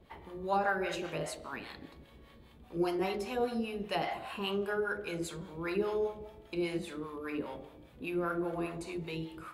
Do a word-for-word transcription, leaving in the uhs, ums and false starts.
water is your best friend. When they tell you that hunger is real, it is real. You are going to be